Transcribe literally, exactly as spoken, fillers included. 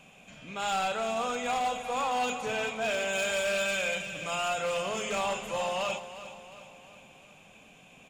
مرو یا فاطمه، مرو یا فاطمه.